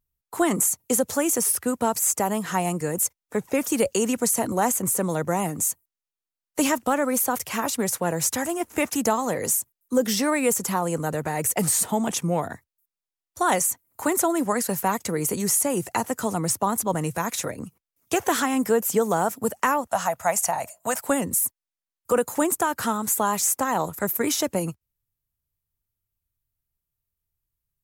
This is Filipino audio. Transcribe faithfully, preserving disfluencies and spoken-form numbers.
Quince is a place to scoop up stunning high-end goods for fifty to eighty percent less than similar brands. They have buttery soft cashmere sweaters starting at fifty dollars, luxurious Italian leather bags, and so much more. Plus, Quince only works with factories that use safe, ethical, and responsible manufacturing. Get the high-end goods you'll love without the high price tag with Quince. Go to quince.com slash style for free shipping